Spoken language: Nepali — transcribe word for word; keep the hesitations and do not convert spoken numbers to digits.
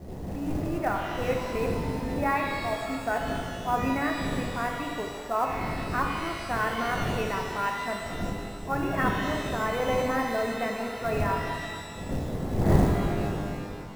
टीवी र हेडले सीआईडी अफिसर अविनाश त्रिपाठीको शव आफ्नो कारमा फेला पार्छन् अनि आफ्नो कार्यालयमा लैजाने प्रयास